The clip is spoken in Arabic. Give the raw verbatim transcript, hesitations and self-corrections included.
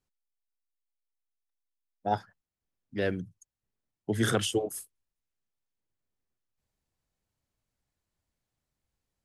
صح. جامد. وفي خرشوف.